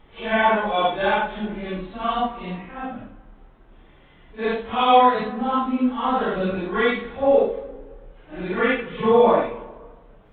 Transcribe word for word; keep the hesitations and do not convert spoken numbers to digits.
shadow of death to himself in heaven. This power is nothing other than the great hope and the great joy